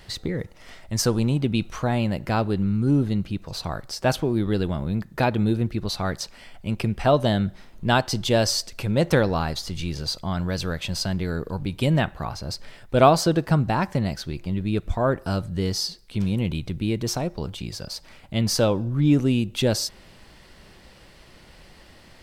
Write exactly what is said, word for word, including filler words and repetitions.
Spirit. And so we need to be praying that God would move in people's hearts. That's what we really want. We want God to move in people's hearts and compel them not to just commit their lives to Jesus on Resurrection Sunday or, or begin that process, but also to come back the next week and to be a part of this community, to be a disciple of Jesus. And so really just